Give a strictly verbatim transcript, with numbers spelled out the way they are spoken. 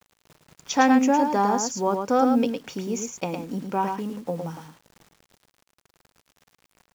Chandra Das, Walter Makepeace and Ibrahim Omar.